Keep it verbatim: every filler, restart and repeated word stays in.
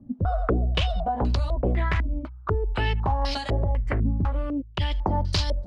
but I'm broken hearted. But I like to party.